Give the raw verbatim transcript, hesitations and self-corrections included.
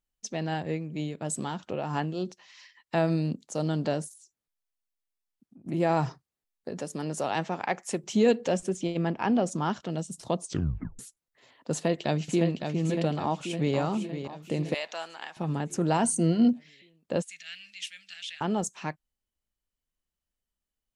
wenn er irgendwie was macht oder handelt, ähm, sondern dass, ja, dass man es auch einfach akzeptiert, dass das jemand anders macht und dass es trotzdem ist. Das fällt, glaube ich, vielen, fällt, vielen Müttern auch schwer, schwer, den Vätern einfach mal zu lassen, dass sie dann die Schwimmtasche anders packen